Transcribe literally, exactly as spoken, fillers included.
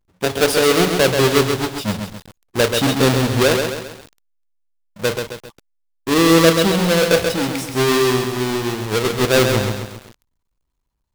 Professor Eric Taberebuti, la team Nvidia, et la team R T X de Ryzen.